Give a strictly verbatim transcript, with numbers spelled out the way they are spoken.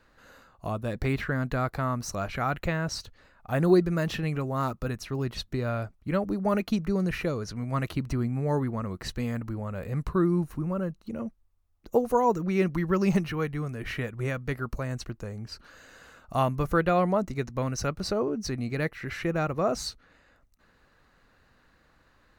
Uh, that patreon.com slash oddcast. I know we've been mentioning it a lot, but it's really just be a, you know, we want to keep doing the shows, and we want to keep doing more. We want to expand. We want to improve. We want to, you know, overall, that we we really enjoy doing this shit. We have bigger plans for things. Um, but for a dollar a month, you get the bonus episodes, and you get extra shit out of us.